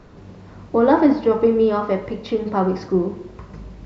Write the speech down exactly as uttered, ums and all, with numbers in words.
Olaf is dropping me off at Pei Chun Public School